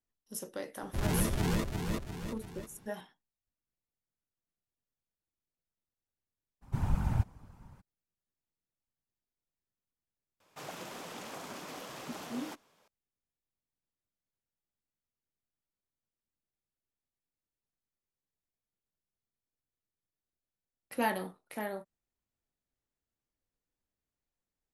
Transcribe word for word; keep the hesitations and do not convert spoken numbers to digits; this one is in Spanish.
No se puede tan fácil. Justo está. Ujú. Claro, claro.